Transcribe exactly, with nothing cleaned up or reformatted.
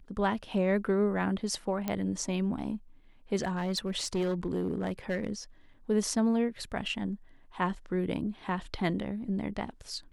The black hair grew around his forehead in the same way. His eyes were steel blue like hers, with a similar expression, half brooding, half tender in their depths.